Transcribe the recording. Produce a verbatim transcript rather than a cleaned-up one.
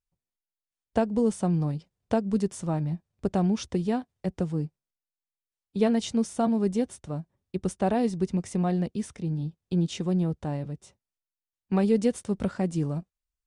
Так было со мной, так будет с вами, потому что я – это вы. Я начну с самого детства и постараюсь быть максимально искренней и ничего не утаивать. Мое детство проходило.